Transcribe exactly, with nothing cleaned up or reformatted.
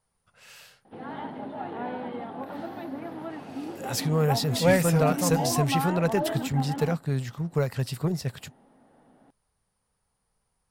Excuse-moi, là, ça me chiffonne ouais, dans, ça, ça me chiffonne dans la tête parce que tu me disais tout à l'heure que du coup, quoi, la Creative Commons, c'est-à-dire que tu